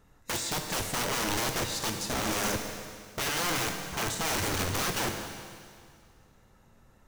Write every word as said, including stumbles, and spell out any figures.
Jeg sigter for at lægge citatet.